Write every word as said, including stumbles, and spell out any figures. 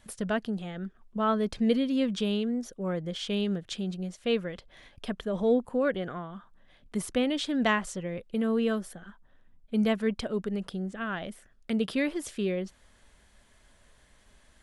to Buckingham, while the timidity of James, or the shame of changing his favourite, kept the whole court in awe, the Spanish ambassador, Inoiosa, endeavoured to open the king's eyes, and to cure his fears,